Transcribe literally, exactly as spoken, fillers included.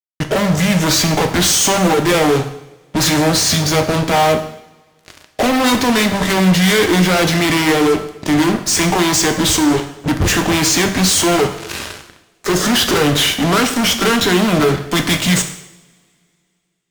convívio assim, com a pessoa dela, vocês vão se desapontar. Como eu também, porque um dia eu já admirei ela, entendeu? Sem conhecer a pessoa. Depois que eu conheci a pessoa, foi frustrante. E mais frustrante ainda foi ter que